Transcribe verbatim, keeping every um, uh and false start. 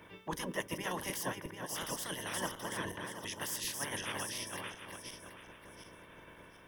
وتبدأ تبيع وتكسب، بس توصل للعالم كله مش بس الشوية اللي حواليك.